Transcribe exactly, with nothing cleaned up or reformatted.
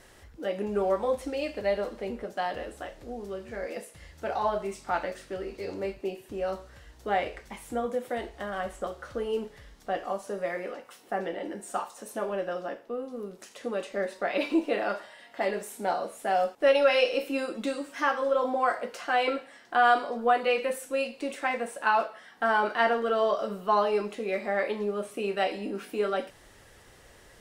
like normal to me that I don't think of that as like, ooh, luxurious. But all of these products really do make me feel like I smell different, uh, I smell clean, but also very like feminine and soft. So it's not one of those like, ooh, too much hairspray, you know, kind of smells. So, so anyway, if you do have a little more time um, one day this week, do try this out. Um, add a little volume to your hair and you will see that you feel like